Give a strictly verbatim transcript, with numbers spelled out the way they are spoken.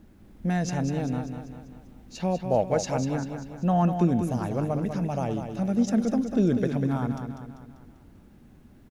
แม่ฉันเนี่ยนะชอบบอกว่าฉันเนี่ยนอนตื่นสายวันๆไม่ทำอะไรทั้งที่ฉันก็ต้องตื่นไปทำงาน